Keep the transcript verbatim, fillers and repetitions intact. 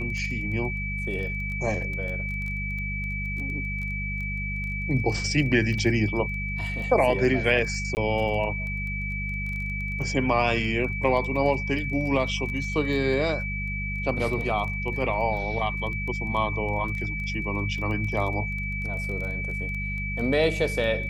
concimio. Sì, eh. è vero. Impossibile digerirlo. Però sì, per il resto, semmai ho provato una volta il goulash, ho visto che è cambiato piatto, però guarda, tutto sommato anche sul cibo non ci lamentiamo. Assolutamente sì. Invece se